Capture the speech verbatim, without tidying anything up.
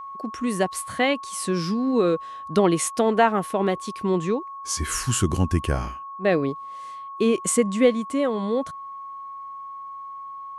beaucoup plus abstrait qui se joue euh, dans les standards informatiques mondiaux. C'est fou ce grand écart. Ben oui. Et cette dualité en montre